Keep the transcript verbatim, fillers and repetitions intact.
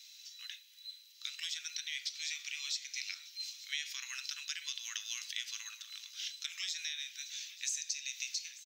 ನೋಡಿ ಕನ್ಕ್ಲೂಷನ್ ಅಂತ ನೀವು ಎಕ್ಸ್ಕ್ಲೂಸಿವ್ ಬರೆಯೋ ಅವಶ್ಯಕತೆ ಇಲ್ಲ, ವೇ ಫಾರ್ವರ್ಡ್ ಅಂತಾನು ಬರಿಬೋದು, ವರ್ಡ್ ವೇ ಫಾರ್ವರ್ಡ್ ಅಂತ ಬರಿಬೋದು. ಕನ್ಕ್ಲೂಷನ್ ಏನೈತೆ, ಎಸ್ ಎಚ್ ಎಲ್ ಇತ್ತೀಚೆಗೆ